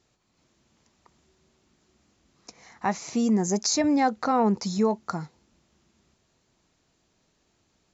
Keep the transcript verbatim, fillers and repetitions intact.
афина зачем мне аккаунт okko